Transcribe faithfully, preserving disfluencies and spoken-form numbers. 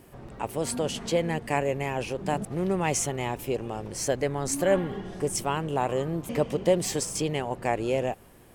A fost o scenă care ne-a ajutat nu numai să ne afirmăm, să demonstrăm câțiva ani la rând că putem susține o carieră.